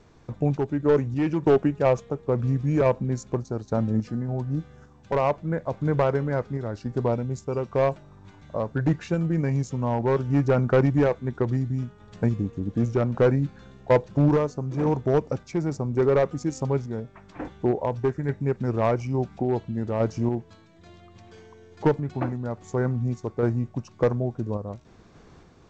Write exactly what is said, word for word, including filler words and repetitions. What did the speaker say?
Topic है और ये जो टॉपिक है आज तक कभी भी आपने इस पर चर्चा नहीं सुनी होगी और आपने अपने बारे में, अपनी राशि के बारे में इस तरह का प्रिडिक्शन भी नहीं सुना होगा और ये जानकारी भी आपने कभी भी नहीं देखी होगी। तो इस जानकारी को आप पूरा समझे और बहुत अच्छे से समझे। अगर आप इसे समझ गए तो आप डेफिनेटली अपने राजयोग को अपने राजयोग को अपनी कुंडली में आप स्वयं ही स्वतः ही कुछ कर्मों के द्वारा